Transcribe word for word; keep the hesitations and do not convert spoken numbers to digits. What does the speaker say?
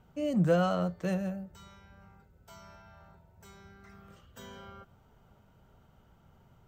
だって